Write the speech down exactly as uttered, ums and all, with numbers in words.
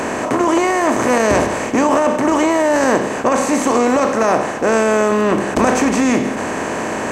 Plus rien, frère. Il n'y aura plus rien. Oh, si l'autre là, euh, Matuidi.